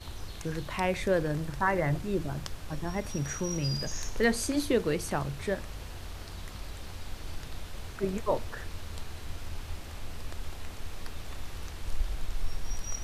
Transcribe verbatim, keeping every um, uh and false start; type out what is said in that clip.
就是拍摄的那个发源地吧，好像还挺出名的，它叫吸血鬼小镇 ，York。